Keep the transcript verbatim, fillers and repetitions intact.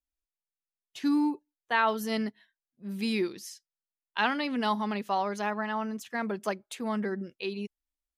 two thousand views. I don't even know how many followers I have right now on Instagram, but it's like two hundred eighty